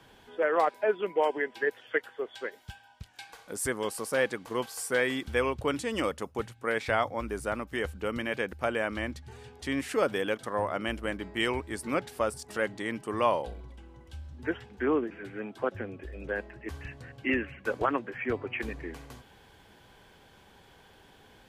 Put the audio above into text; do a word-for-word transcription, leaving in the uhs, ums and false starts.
say, right, as Zimbabweans, let's fix this thing. Civil society groups say they will continue to put pressure on the ZANU-P F-dominated parliament to ensure the electoral amendment bill is not fast-tracked into law. This bill is important in that it is the, one of the few opportunities